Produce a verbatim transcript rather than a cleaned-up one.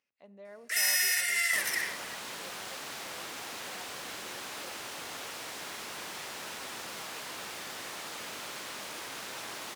And there was all the other stuff.